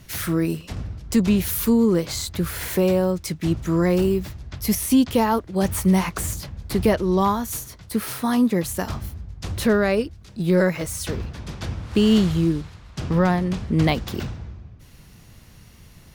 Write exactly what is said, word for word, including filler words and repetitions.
free. To be foolish, to fail, to be brave, to seek out what's next, to get lost, to find yourself, to write your history. Be you. Run Nike.